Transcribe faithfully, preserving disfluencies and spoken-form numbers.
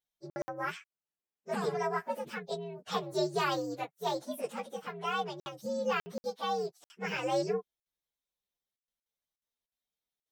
มลวัตแล้วสีมลวัตก็จะทำเป็นแผ่นใหญ่ๆแบบใหญ่ที่สุดเท่าที่จะทำได้เหมือนอย่างที่ร้านที่ใกล้มหาลัยลูก